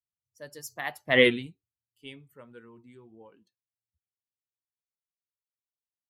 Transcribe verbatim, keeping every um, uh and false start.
such as Pat Parelli, came from the rodeo world.